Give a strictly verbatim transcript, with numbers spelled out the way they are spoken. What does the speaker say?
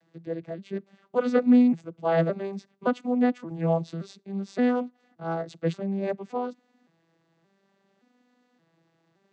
dedicated. What does that mean for the player? That means much more natural nuances in the sound, uh, especially in the amplifiers.